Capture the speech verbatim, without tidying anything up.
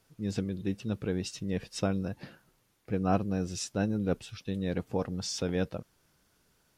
незамедлительно провести неофициальное пленарное заседание для обсуждения реформы с Советом.